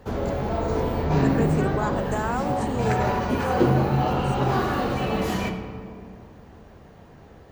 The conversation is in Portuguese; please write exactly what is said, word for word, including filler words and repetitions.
Eu prefiro guardar o dinheiro ali.